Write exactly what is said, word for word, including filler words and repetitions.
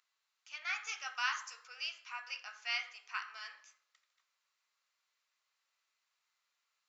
Can I take a bus to Police Public Affairs Department?